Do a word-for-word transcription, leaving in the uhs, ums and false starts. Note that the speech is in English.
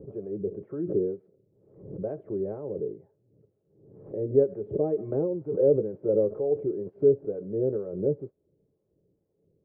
but the truth is, that's reality. And yet, despite mountains of evidence that our culture insists that men are unnecessary,